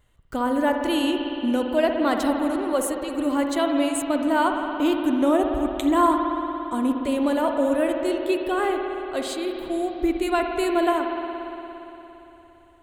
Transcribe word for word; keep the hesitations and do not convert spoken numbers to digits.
काल रात्री नकळत माझ्याकडून वसतिगृहाच्या मेसमधला एक नळ फुटला आणि ते मला ओरडतील की काय अशी खूप भीती वाटते मला.